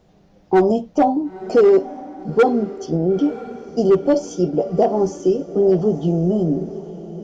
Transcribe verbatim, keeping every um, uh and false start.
En étant que Wanting, il est possible d'avancer au niveau du menu.